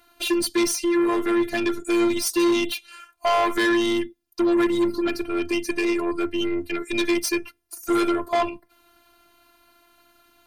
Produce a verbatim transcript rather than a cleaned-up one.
Space Hero, very kind of early stage, are very they're already implemented on a day-to-day, or they're being you know innovated further upon.